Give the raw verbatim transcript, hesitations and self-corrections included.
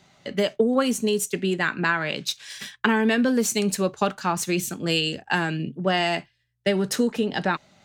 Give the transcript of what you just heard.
there always needs to be that marriage. And I remember listening to a podcast recently um, where they were talking about